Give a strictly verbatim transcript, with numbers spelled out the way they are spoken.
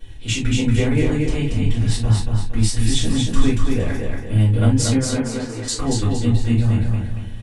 He should be invariably taken to the spot, be sufficiently twigged there, and unceremoniously scolded into the yard.